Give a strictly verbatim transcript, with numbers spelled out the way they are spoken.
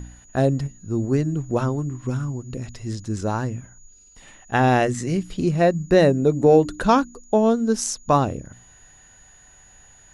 and the wind wound round at his desire, as if he had been the gold cock on the spire.